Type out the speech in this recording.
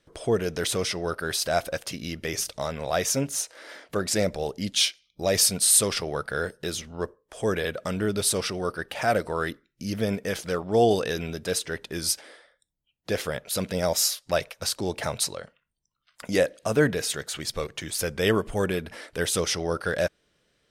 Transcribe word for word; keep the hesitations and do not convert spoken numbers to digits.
ported their social worker staff F T E based on license. For example, each licensed social worker is reported under the social worker category, even if their role in the district is different, something else like a school counselor. Yet other districts we spoke to said they reported their social worker